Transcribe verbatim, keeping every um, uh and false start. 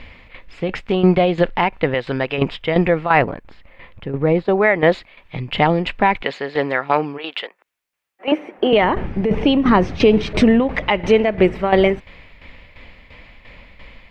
sixteen days of activism against gender violence to raise awareness and challenge practices in their home region. This year, the theme has changed to look at gender-based violence